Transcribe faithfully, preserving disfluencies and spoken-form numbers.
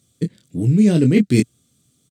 உண்மையாலுமே